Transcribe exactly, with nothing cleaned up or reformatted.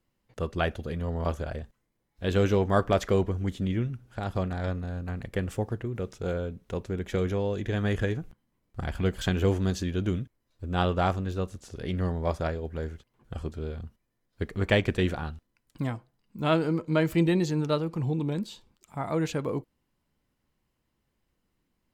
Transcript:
Dat leidt tot enorme wachtrijen. En sowieso op Marktplaats kopen moet je niet doen. Ga gewoon naar een, naar een erkende fokker toe. Dat, uh, dat wil ik sowieso al iedereen meegeven. Maar gelukkig zijn er zoveel mensen die dat doen. Het nadeel daarvan is dat het enorme wachtrijen oplevert. Nou goed, uh, we, we kijken het even aan. Ja, nou, m- mijn vriendin is inderdaad ook een hondenmens. Haar ouders hebben ook